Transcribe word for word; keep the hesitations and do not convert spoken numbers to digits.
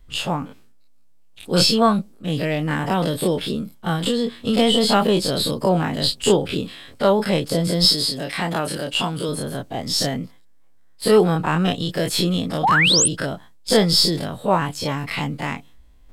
创。我希望每个人拿到的作品，呃，就是应该说消费者所购买的作品，都可以真真实实的看到这个创作者的本身。所以我们把每一个青年都当做一个正式的画家看待。